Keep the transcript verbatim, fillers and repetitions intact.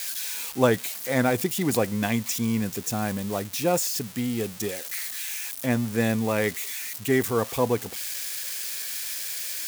Like, and I think he was like nineteen at the time, and like just to be a dick, and then like gave her a public